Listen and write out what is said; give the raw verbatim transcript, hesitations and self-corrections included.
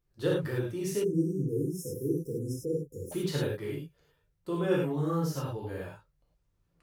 जब गलती से मेरी नई सफ़ेद कमीज पर टॉफ़ी छलक गई, तो मैं रुआँसा हो गया।